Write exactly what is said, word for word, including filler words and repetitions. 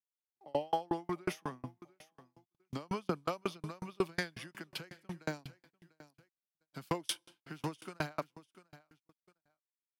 all over this room. Numbers and numbers and numbers of hands. You can take them down. And folks, here's what's going to happen.